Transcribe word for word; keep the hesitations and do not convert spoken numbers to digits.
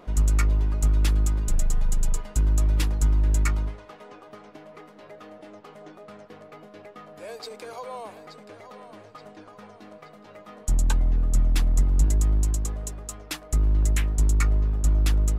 J K, hold on.